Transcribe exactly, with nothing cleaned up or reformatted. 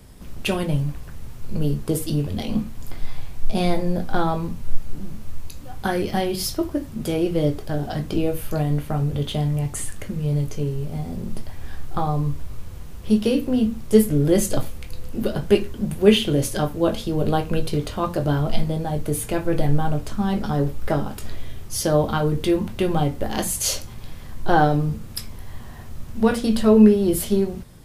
joining me this evening. And um, I, I spoke with David, uh, a dear friend from the Gen X community, and um, he gave me this list of a big wish list of what he would like me to talk about, and then I discovered the amount of time I've got, so I would do do my best. Um, what he told me is he